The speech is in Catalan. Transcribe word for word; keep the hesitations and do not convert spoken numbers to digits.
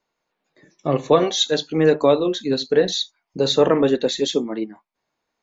El fons és primer de còdols i després de sorra amb vegetació submarina.